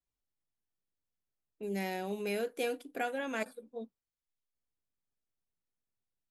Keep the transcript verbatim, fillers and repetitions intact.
Não, o meu eu tenho que programar, tipo,